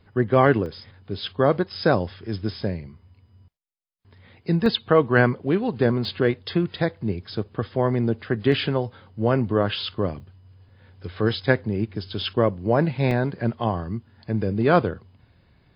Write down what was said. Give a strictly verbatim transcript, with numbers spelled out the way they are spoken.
Regardless, the scrub itself is the same. In this program, we will demonstrate two techniques of performing the traditional one-brush scrub. The first technique is to scrub one hand and arm and then the other.